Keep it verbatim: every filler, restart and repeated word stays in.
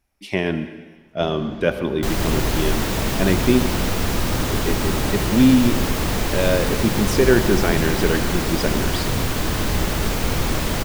can um, definitely become a P M. And I think if, if we uh, if we consider designers that are good designers,